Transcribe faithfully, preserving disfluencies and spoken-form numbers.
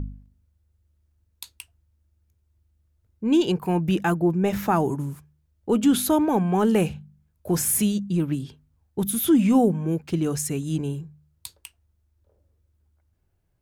Ní nǹkan bíi aago mẹ́fà òru, ojú sánmọ̀ mọ́lẹ̀, kò sí ìrì, òtútù yóò mú kílẹ̀ ọ̀sẹ̀ yìí ni.